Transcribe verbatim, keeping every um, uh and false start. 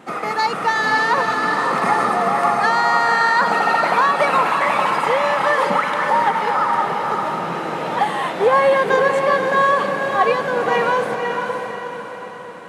出ないかああでも十分いやいや楽しかった。ありがとうございます。